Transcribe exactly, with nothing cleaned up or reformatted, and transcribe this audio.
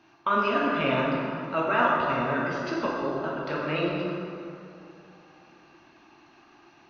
On the other hand, a route planner is typical of a domain